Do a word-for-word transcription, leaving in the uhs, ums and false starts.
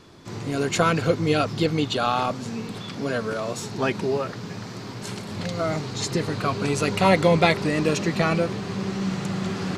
You know, they're trying to hook me up, give me jobs and whatever else. Like what? Uh, just different companies, like kind of going back to the industry, kind of.